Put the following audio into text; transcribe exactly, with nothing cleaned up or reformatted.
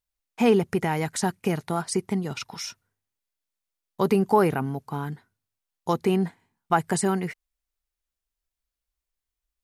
Heille pitää jaksaa kertoa sitten joskus. Otin koiran mukaan. Otin, vaikka se on yhtä.